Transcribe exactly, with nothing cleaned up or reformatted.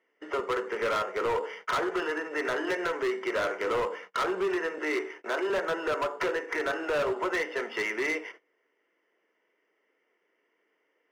சுத்தப்படுத்துகிறார்களோ, கல்விலிருந்து நல்லெண்ணம் வைக்கிறார்களோ, கல்விலிருந்து நல்ல நல்ல மக்களுக்கு நல்ல உபதேசம் செய்து